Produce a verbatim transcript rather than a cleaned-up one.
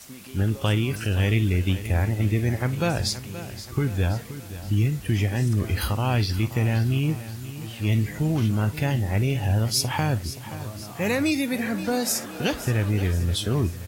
من طريق غير الذي كان عند ابن عباس. كل ذا ينتج عنه إخراج لتلاميذ ينحون ما كان عليه هذا الصحابي. تلاميذ ابن عباس غير تلاميذ ابن مسعود.